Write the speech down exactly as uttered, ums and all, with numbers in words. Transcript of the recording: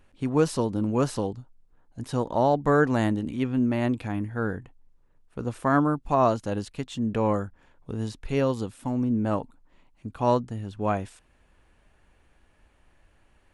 He whistled and whistled, until all birdland and even mankind heard, for the farmer paused at his kitchen door with his pails of foaming milk, and called to his wife.